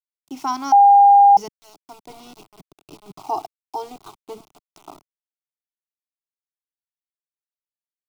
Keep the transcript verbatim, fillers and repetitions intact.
he found out the company in court only after